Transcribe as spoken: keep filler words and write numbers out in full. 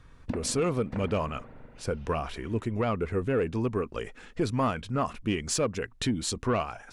"Your servant, Madonna," said Bratti, looking round at her very deliberately, his mind not being subject to surprise.